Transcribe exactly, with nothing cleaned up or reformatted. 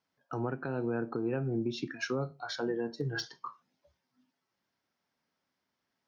Hamarkadak beharko dira minbizi kasuak azaleratzen hasteko.